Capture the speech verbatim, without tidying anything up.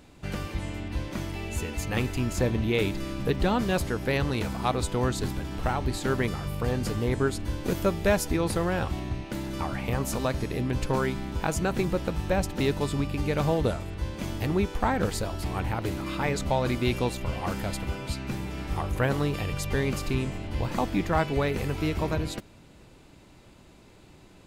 Since nineteen seventy-eight, the Don Nestor family of auto stores has been proudly serving our friends and neighbors with the best deals around. Our hand-selected inventory has nothing but the best vehicles we can get a hold of, and we pride ourselves on having the highest quality vehicles for our customers. Our friendly and experienced team will help you drive away in a vehicle that is